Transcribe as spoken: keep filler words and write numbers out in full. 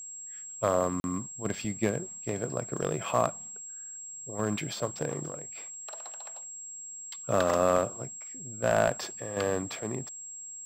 Um, what if you get gave it like a really hot orange or something like uh, like that, and turn the